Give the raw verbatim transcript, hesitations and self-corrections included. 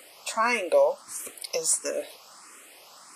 triangle is the